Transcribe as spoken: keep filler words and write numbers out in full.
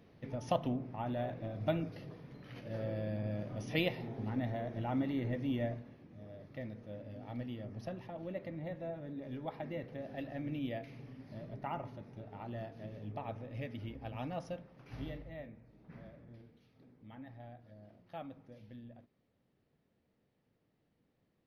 سطو على بنك صحيح، معناها العملية هذه كانت عملية مسلحة، ولكن هذا الوحدات الأمنية تعرفت على بعض هذه العناصر. هي الآن معناها قامت بال